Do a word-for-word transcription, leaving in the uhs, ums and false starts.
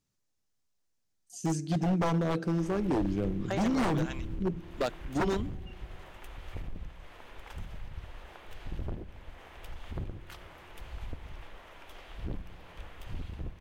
Siz gidin, ben de arkanızdan geleceğim. Hayır abi, hani bak bunun